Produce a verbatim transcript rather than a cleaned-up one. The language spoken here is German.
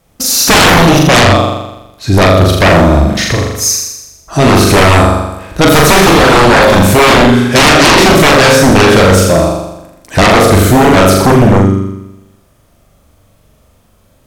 Das ist doch nicht wahr. Sie sagte es beinahe mit Stolz. Alles klar, dann verzichtet er noch auf den Film. Er hat eh schon vergessen, welcher es war. Er hat das Gefühl, als Kunde